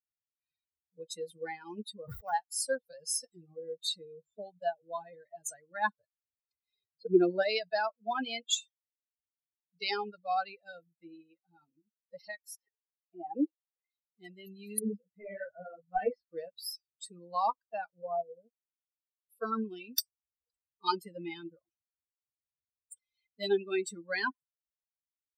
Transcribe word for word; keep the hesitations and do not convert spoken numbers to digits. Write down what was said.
which is round to a flat surface in order to hold that wire as I wrap it. So I'm going to lay about one inch down the body of the, um, the hex end, and then use a pair of vice grips to lock that wire firmly onto the mandrel. Then I'm going to wrap